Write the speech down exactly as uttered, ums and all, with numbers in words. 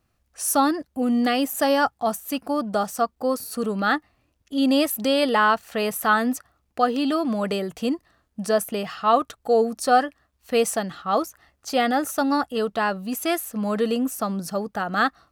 सन् उन्नाइस सय अस्सीको दशकको सुरुमा इनेस डे ला फ्रेसान्ज पहिलो मोडेल थिइन् जसले हाउट कोउचर फेसन हाउस, च्यानलसँग एउटा विशेष मोडलिङ सम्झौतामा